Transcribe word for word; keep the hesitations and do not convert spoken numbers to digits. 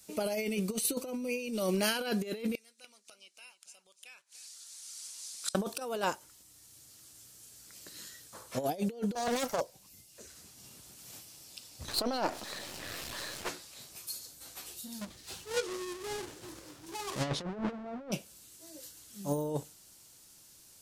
Para ini gusto ka mo inom, nara dire di nanta magpangita. Kasabot ka. Kasabot ka wala. O ay dol-dol ako. Sama. Oh, segundo mami. Oh.